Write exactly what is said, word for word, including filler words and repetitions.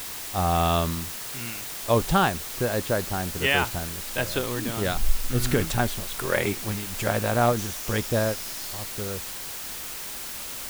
Um, mm. Oh, thyme. I tried thyme for the yeah, first time. It's, that's uh, what we're doing. Yeah, mm-hmm. It's good. Thyme smells great when you dry that out and just break that off the